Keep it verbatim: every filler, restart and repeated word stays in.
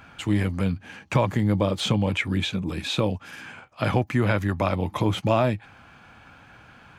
we have been talking about so much recently. So I hope you have your Bible close by.